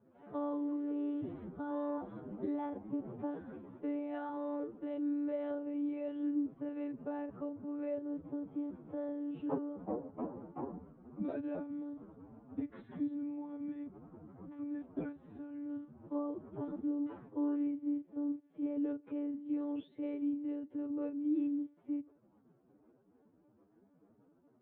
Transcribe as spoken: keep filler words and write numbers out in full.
Only half left beyond the millions of back of société. Madame, excusez-moi, mais on n'est pas seul. Oh, pardon, pour les essentielles occasions chez les automobiles, c'est